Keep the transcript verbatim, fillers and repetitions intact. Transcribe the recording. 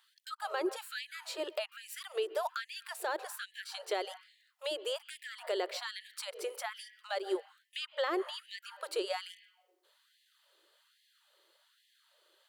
ఒక మంచి financial advisor మీతో అనేక సార్లు సంభాషించాలి, మీ దీర్ఘకాలిక లక్ష్యాలను చర్చించాలి మరియు మీ ప్లాన్ని మదింపు చేయాలి.